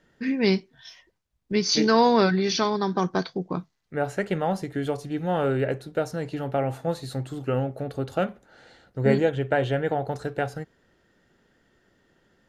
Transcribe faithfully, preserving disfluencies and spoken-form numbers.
Oui, mais, mais Et, sinon, euh, les gens n'en parlent pas trop, quoi. mais alors ça qui est marrant, c'est que genre typiquement, euh, à toute personne à qui j'en parle en France, ils sont tous globalement contre Trump. Donc à Mm. dire que j'ai pas jamais rencontré de personne